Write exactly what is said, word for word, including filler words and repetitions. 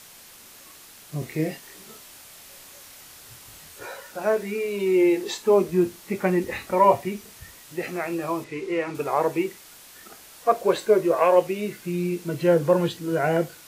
اوكي. فهذه الاستوديو التقني الاحترافي اللي احنا عندنا هون في اي ام بالعربي، اقوى استوديو عربي في مجال برمجة الالعاب